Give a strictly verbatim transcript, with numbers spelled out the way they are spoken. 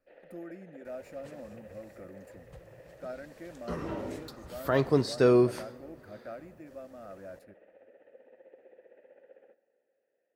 થોડી નિરાશાનો અનુભવ કરું છું કારણ કે મારી Franklin stove ઘટાડી દેવામાં આવ્યા છે.